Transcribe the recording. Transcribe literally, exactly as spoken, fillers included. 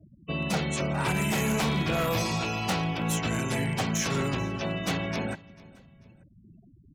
So how do you know it's really true?